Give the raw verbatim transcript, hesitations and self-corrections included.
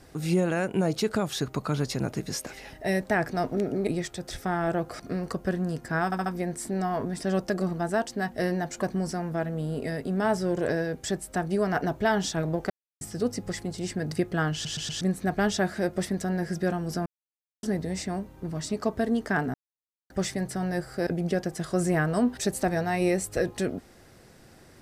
Wiele najciekawszych pokażecie na tej wystawie. E, tak, no jeszcze trwa rok Kopernika, więc no myślę, że od tego chyba zacznę. E, na przykład Muzeum Warmii i Mazur e, przedstawiło na, na planszach, bo instytucji poświęciliśmy dwie plansze, więc na planszach poświęconych zbiorom muzeum znajduje się właśnie Kopernikana. Poświęconych Bibliotece Hozjanum przedstawiona jest czy